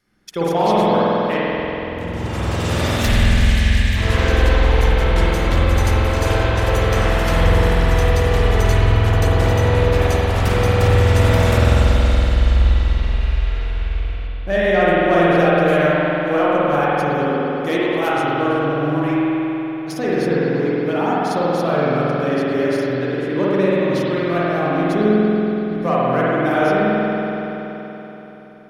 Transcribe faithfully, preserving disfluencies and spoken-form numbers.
Still falling for it. Okay. Hey, all you players out there, welcome back to the Gable Classes version of the morning. I say this every week, but I'm so excited about today's guest that if you're looking at it on the screen right now on YouTube, you probably recognize him.